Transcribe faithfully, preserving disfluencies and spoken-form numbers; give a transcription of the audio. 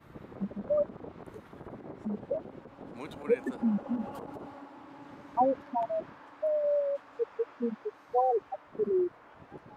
Muito bonita.